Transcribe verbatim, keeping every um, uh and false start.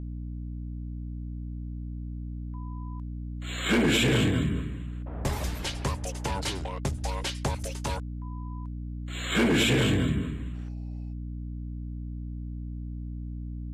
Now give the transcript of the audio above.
Finish him! Finish him!